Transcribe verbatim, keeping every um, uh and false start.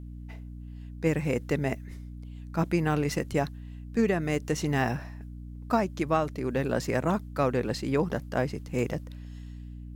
perheettemme kapinalliset ja pyydämme, että sinä kaikki valtiudellasi ja rakkaudellasi johdattaisit heidät